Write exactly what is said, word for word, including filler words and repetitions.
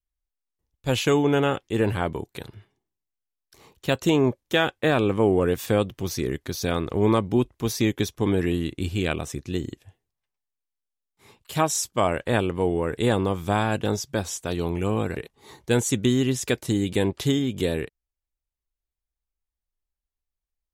Personerna i den här boken. Katinka, elva år, är född på cirkusen och hon har bott på Cirkus Pommery i hela sitt liv. Kaspar, elva år, är en av världens bästa jonglörer. Den sibiriska tigern Tiger